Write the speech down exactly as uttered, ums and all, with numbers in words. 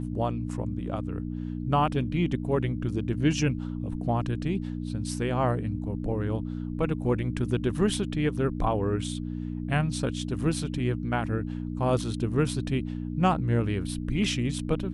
one from the other, not indeed according to the division of quantity, since they are incorporeal, but according to the diversity of their powers. And such diversity of matter causes diversity not merely of species, but of